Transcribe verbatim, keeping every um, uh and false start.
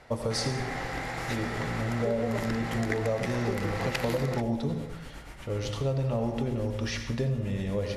Pas facile. Et même regarder, après je parlais de Boruto. Je regardais Naruto et Naruto Shippuden, mais ouais,